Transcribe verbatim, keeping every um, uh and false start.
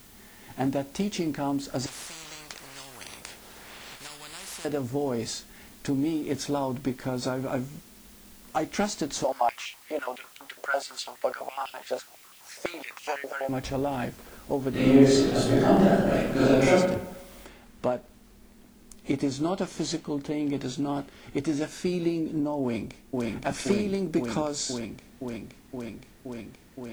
And that teaching comes as a feeling and knowing. Now when I said a voice, to me it's loud because I've, I've I trust it so much, you know, the, the presence of Bhagavan. I just feel it very, very much alive. Over the years it has become that way because I trust it. But it is not a physical thing, it is not, it is a feeling knowing. Wing, a feeling wing, because wing, wing, wing, wing, wing.